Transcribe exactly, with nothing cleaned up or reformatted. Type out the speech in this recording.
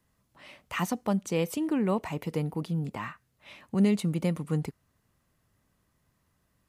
다섯 번째 싱글로 발표된 곡입니다. 오늘 준비된 부분 듣고